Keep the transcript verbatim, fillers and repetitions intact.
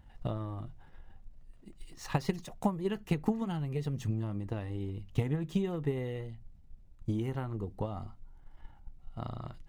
어, 사실 조금 이렇게 구분하는 게 좀 중요합니다. 이 개별 기업의 이해라는 것과 어,